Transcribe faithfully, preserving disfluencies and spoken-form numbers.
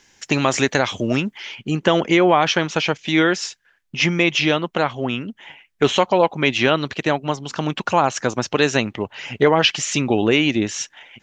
tem umas letras ruins. Então eu acho a I'm Sasha Fierce de mediano pra ruim. Eu só coloco mediano porque tem algumas músicas muito clássicas, mas, por exemplo, eu acho que Single Ladies